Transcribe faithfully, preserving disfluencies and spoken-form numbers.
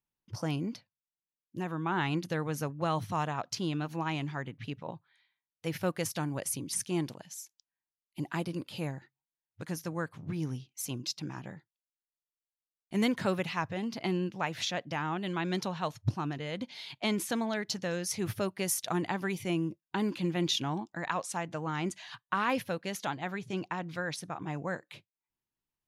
planed. Never mind, there was a well-thought-out team of lion-hearted people. They focused on what seemed scandalous. And I didn't care, because the work really seemed to matter. And then COVID happened, and life shut down, and my mental health plummeted. And similar to those who focused on everything unconventional or outside the lines, I focused on everything adverse about my work.